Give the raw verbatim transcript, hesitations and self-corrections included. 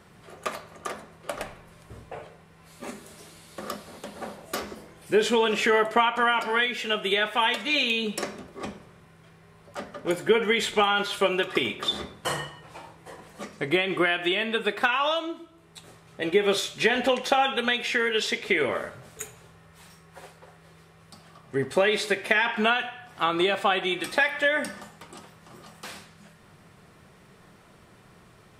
This will ensure proper operation of the F I D with good response from the peaks. Again, grab the end of the column and give a gentle tug to make sure it is secure. Replace the cap nut on the F I D detector.